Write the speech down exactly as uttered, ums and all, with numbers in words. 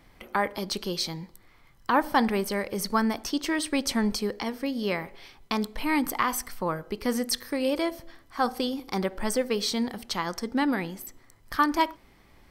Art Education. Our fundraiser is one that teachers return to every year and parents ask for because it's creative, healthy, and a preservation of childhood memories. Contact